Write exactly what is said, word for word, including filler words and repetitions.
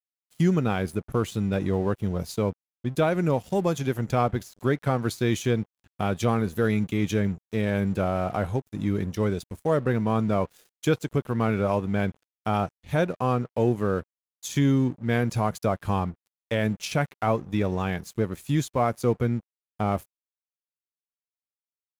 humanize the person that you're working with. So we dive into a whole bunch of different topics. Great conversation. Uh, John is very engaging, and uh, I hope that you enjoy this. Before I bring him on, though, just a quick reminder to all the men, uh, head on over to man talks dot com and check out the Alliance. We have a few spots open uh,